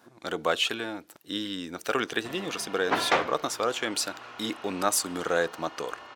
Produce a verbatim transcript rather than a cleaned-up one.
рыбачили. И на второй или третий день уже собираемся все обратно, сворачиваемся, и у нас умирает мотор.